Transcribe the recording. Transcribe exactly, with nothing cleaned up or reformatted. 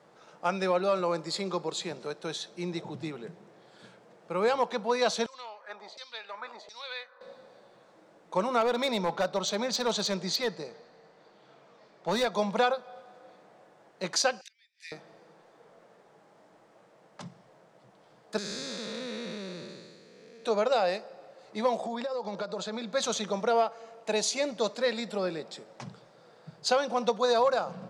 Han devaluado el noventa y cinco por ciento, esto es indiscutible. Pero veamos qué podía hacer uno en diciembre del dos mil diecinueve con un haber mínimo, catorce mil sesenta y siete. Podía comprar exactamente esto es verdad, ¿eh? Iba un jubilado con catorce mil pesos y compraba trescientos tres litros de leche. ¿Saben cuánto puede ahora?